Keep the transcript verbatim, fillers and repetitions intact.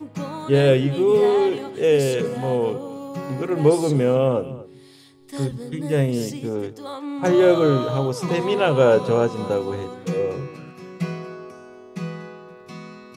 예, 이거 예, 뭐 이거를 먹으면 그 굉장히 그 활력을 하고 스태미나가 좋아진다고 해서